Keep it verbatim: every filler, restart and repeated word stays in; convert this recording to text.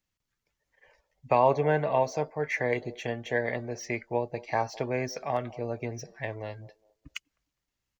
Baldwin also portrayed Ginger in the sequel "The Castaways on Gilligan's Island".